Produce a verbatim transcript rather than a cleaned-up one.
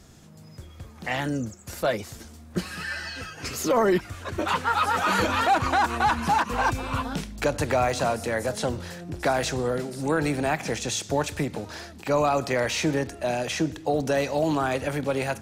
And faith. Sorry. Got the guys out there, got some guys who were, weren't even actors, just sports people. Go out there, shoot it, uh, shoot all day, all night. Everybody had